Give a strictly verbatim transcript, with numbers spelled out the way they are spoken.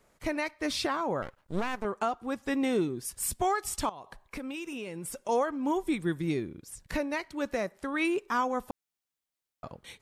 Connect the Shower, lather up with the news, sports talk, comedians, or movie reviews. Connect with that three-hour